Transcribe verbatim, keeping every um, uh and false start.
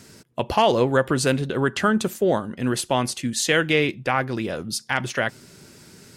Apollo represented a return to form in response to Sergei Diaghilev's abstract.